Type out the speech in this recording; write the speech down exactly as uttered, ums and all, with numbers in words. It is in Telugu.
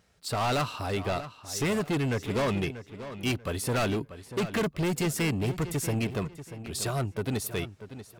చాలా హాయిగా సేద తీరినట్లుగా ఉంది. ఈ పరిసరాలు, ఇక్కడ ప్లే చేసే నేపథ్య సంగీతం ప్రశాంతతనిస్తాయి.